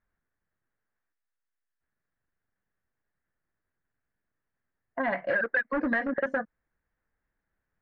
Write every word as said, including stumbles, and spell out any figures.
É, eu pergunto mesmo dessa.